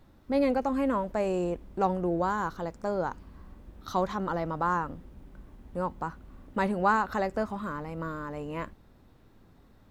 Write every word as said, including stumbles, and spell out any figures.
ไม่งั้นก็ต้องให้น้องไปลองดูว่าคาแรคเตอร์อ่ะเขาทำอะไรมาบ้างนึกออกปะหมายถึงว่าคาแรคเตอร์เขาหาอะไรมาอะไรเงี้ย